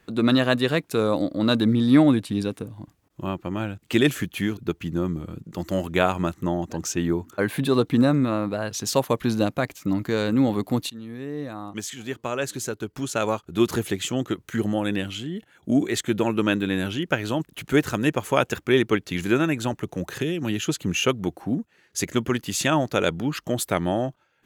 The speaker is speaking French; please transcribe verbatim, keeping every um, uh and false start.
De manière indirecte, on a des millions d'utilisateurs. Ouais, pas mal. Quel est le futur d'Opinum dans ton regard maintenant en tant que C E O ? Le futur d'Opinum, bah, c'est cent fois plus d'impact. Donc euh, nous, on veut continuer à... Mais ce que je veux dire par là, est-ce que ça te pousse à avoir d'autres réflexions que purement l'énergie ? Ou est-ce que dans le domaine de l'énergie, par exemple, tu peux être amené parfois à interpeller les politiques ? Je vais donner un exemple concret. Moi, il y a des choses qui me choquent beaucoup. C'est que nos politiciens ont à la bouche constamment